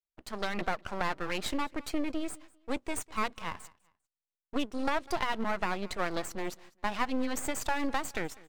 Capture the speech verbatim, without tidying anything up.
to learn about collaboration opportunities with this podcast. We'd love to add more value to our listeners by having you assist our investors